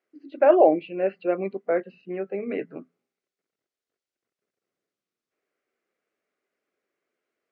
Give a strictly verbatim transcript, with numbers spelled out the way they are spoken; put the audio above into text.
Se estiver longe, né? Se estiver muito perto assim, eu tenho medo.